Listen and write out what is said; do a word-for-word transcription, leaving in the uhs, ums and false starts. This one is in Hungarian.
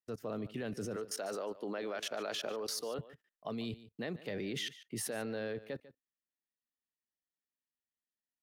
valami kilencezer-ötszáz autó megvásárlásáról szól, ami nem kevés, hiszen